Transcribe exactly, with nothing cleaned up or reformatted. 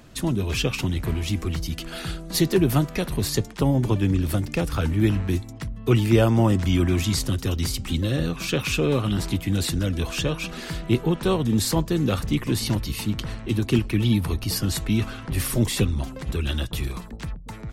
de recherche en écologie politique. C'était le vingt-quatre septembre deux mille vingt-quatre à l'U L B. Olivier Amand est biologiste interdisciplinaire, chercheur à l'Institut national de recherche et auteur d'une centaine d'articles scientifiques et de quelques livres qui s'inspirent du fonctionnement de la nature.